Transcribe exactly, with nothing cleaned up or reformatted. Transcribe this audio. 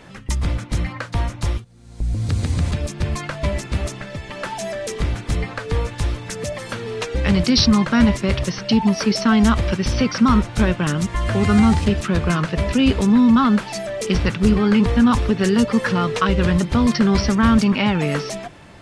An additional benefit for students who sign up for the six-month program, or the monthly program for three or more months, is that we will link them up with a local club either in the Bolton or surrounding areas.